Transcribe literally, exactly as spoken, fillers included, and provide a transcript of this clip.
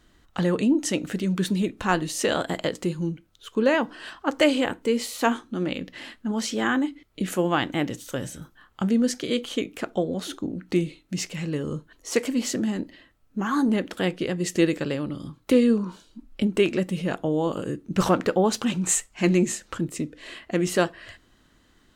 og lave ingenting, fordi hun blev sådan helt paralyseret af alt det, hun skulle lave. Og det her, det er så normalt. Men vores hjerne i forvejen er lidt stresset, og vi måske ikke helt kan overskue det, vi skal have lavet. Så kan vi simpelthen meget nemt reagere ved slet ikke at lave noget. Det er jo en del af det her over, berømte overspringshandlingsprincip, at vi så